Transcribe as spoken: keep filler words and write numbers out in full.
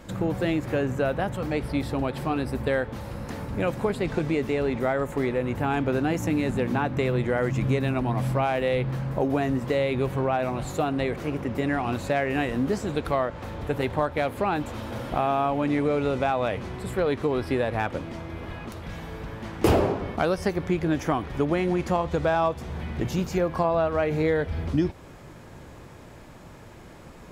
Cool things, because uh, that's what makes these so much fun, is that they're, you know, of course they could be a daily driver for you at any time, but the nice thing is they're not daily drivers. You get in them on a Friday, a Wednesday, go for a ride on a Sunday, or take it to dinner on a Saturday night. And this is the car that they park out front uh, when you go to the valet. It's just really cool to see that happen. All right, let's take a peek in the trunk. The wing we talked about, the G T O call out right here, new